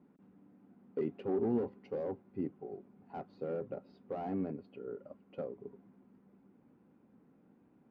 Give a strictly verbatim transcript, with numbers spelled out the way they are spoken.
A total of twelve people have served as Prime Minister of Togo.